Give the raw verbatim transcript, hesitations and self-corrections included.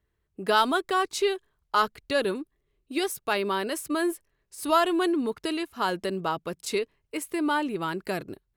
گاماکا چھِ اکھ ٹرٕم یۄس پیمانَس منٛز سوارمَن مُختلف حالتن باپتھ چھِ استعمال یِوان کرنہٕ۔